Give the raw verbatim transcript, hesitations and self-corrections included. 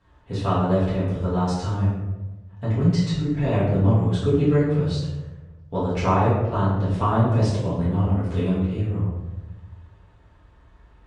His father left him for the last time, and went to prepare the morrow's goodly breakfast, while the tribe planned a fine festival in honor of the young hero.